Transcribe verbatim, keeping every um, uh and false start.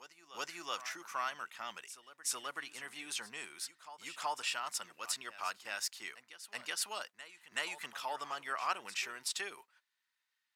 Whether you love, Whether you love true crime or comedy, celebrity, celebrity interviews or news, you call the, you call the shots on what's in your podcast queue. And guess what? And guess what? Now you can, now call, you can them call them on your auto insurance too.